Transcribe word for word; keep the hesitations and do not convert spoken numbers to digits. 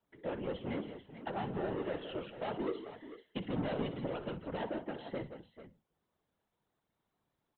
victòries més a banda de diversos pobles i finalitza la temporada tercer.